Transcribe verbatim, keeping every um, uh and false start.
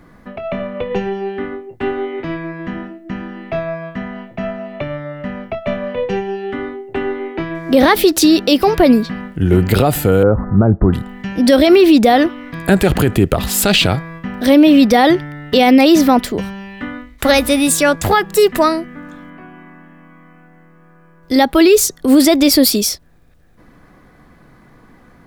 Graffiti et compagnie. Le graffeur malpoli. De Rémi Vidal. Interprété par Sacha, Rémi Vidal et Anaïs Vintour. Pour les éditions Trois Petits Points. La police, vous êtes des saucisses.